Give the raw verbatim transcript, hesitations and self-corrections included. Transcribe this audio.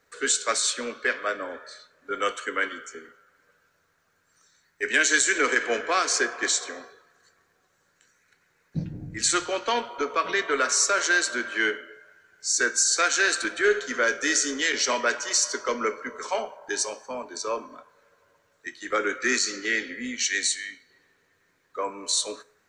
frustration permanente de notre humanité. Eh bien, Jésus ne répond pas à cette question. Il se contente de parler de la sagesse de Dieu, cette sagesse de Dieu qui va désigner Jean-Baptiste comme le plus grand des enfants des hommes et qui va le désigner, lui, Jésus, comme son